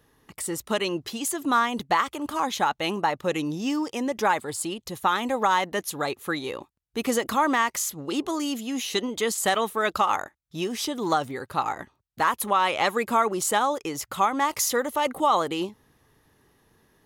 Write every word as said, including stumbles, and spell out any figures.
X is putting peace of mind back in car shopping by putting you in the driver's seat to find a ride that's right for you. Because at CarMax, we believe you shouldn't just settle for a car. You should love your car. That's why every car we sell is CarMax certified quality